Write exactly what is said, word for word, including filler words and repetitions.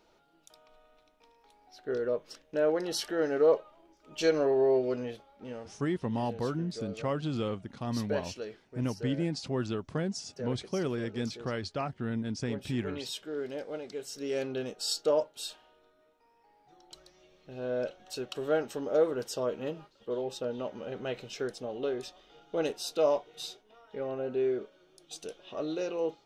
Screw it up. Now, when you're screwing it up, general rule when you, you know... Free from all burdens and charges of the Commonwealth, in obedience uh, towards their prince, most clearly against like Christ's doctrine and Saint Peter's. When you're screwing it, when it gets to the end and it stops, uh, to prevent from over the tightening, but also not making sure it's not loose, when it stops, you want to do just a, a little